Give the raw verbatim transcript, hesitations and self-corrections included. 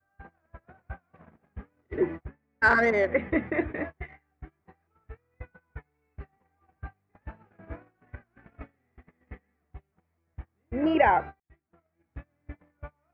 A ver. Mira,